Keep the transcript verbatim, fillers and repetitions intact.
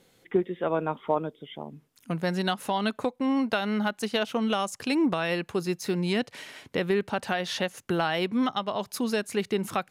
gilt es aber nach vorne zu schauen. Und wenn Sie nach vorne gucken, dann hat sich ja schon Lars Klingbeil positioniert. Der will Parteichef bleiben, aber auch zusätzlich den Fraktionschef